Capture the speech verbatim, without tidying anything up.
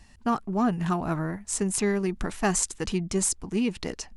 Not one, however, sincerely professed that he disbelieved it.